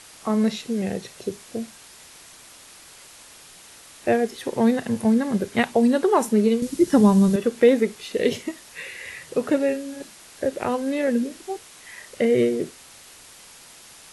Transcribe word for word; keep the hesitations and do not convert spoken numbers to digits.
anlaşılmıyor açıkçası. Evet, hiç oyna oynamadım. Yani oynadım aslında, yirmi tamamlanıyor. Çok basic bir şey. O kadarını evet, anlıyorum ama, eee